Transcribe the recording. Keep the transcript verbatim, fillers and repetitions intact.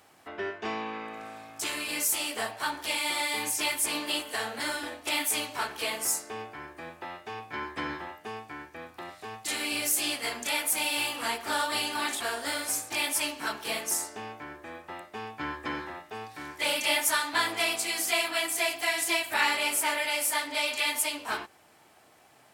Do you see the pumpkins dancing neath the moon? Dancing pumpkins. Do you see them dancing like glowing orange balloons? Dancing pumpkins. They dance on Monday, Tuesday, Wednesday, Thursday, Friday, Saturday, Sunday, dancing pumpkins.